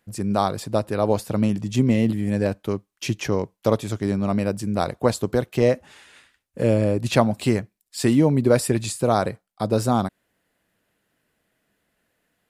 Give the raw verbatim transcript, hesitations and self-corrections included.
aziendale, se date la vostra mail di Gmail vi viene detto: Ciccio, però ti sto chiedendo una mail aziendale. Questo perché eh, diciamo che se io mi dovessi registrare ad Asana